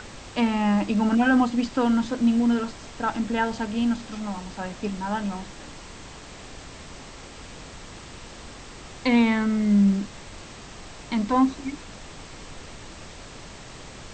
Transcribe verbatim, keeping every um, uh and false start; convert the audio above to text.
Eh, y como no lo hemos visto nos, ninguno de los empleados aquí, nosotros no vamos a decir nada ni vamos a... Eh, entonces...